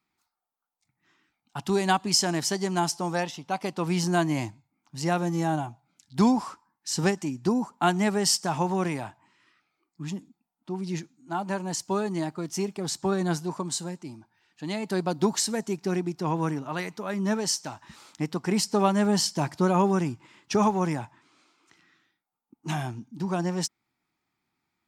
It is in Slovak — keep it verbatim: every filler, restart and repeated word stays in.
A tu je napísané v sedemnástom verši takéto vyznanie v zjavení Jana. Duch Svätý, duch a nevesta hovoria. Už tu vidíš nádherné spojenie, ako je cirkev spojená s Duchom Svätým. Že nie je to iba Duch Svätý, ktorý by to hovoril, ale je to aj nevesta. Je to Kristova nevesta, ktorá hovorí. Čo hovoria? Duch a nevesta.